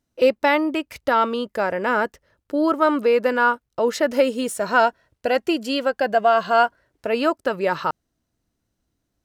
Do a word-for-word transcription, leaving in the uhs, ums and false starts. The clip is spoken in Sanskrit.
एपेण्डिक्टामी कारणात् पूर्वं वेदना औषधैः सह प्रतिजीवकदवाः प्रयोक्तव्याः।